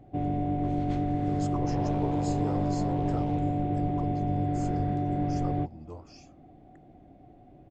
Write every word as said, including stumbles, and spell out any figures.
Els cossos policials, en canvi, en continuen fent ús abundós.